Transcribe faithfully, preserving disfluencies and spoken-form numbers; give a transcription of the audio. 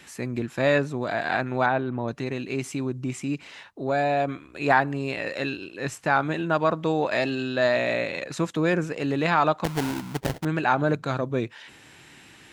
سنجل فاز، وانواع المواتير الاي سي والدي سي. ويعني ال- استعملنا برضو السوفت ويرز اللي ليها علاقة بال- بتتميم الاعمال الكهربية.